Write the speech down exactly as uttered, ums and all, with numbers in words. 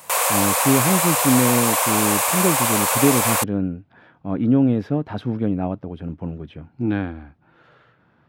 어, 그 항소심의 그 판결 구조를 그대로 사실은 어, 인용해서 다수 의견이 나왔다고 저는 보는 거죠. 네.